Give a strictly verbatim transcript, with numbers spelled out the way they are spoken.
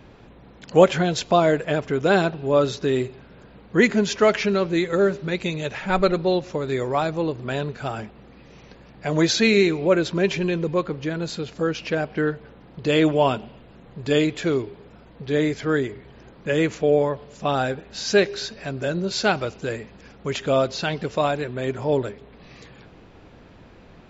What transpired after that was the reconstruction of the earth, making it habitable for the arrival of mankind. And we see what is mentioned in the book of Genesis, first chapter, day one, day two, day three, day four, five, six, and then the Sabbath day, which God sanctified and made holy.